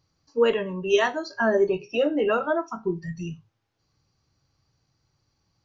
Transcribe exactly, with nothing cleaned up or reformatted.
fueron enviados a la dirección del órgano facultativo.